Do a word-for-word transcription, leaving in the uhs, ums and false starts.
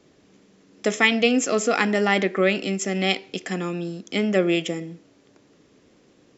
The findings also underlie the growing internet economy in the region.